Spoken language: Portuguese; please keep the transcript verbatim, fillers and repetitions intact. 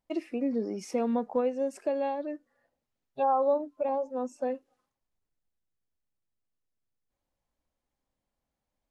ter filhos. Isso é uma coisa, se calhar, já a longo prazo, não sei.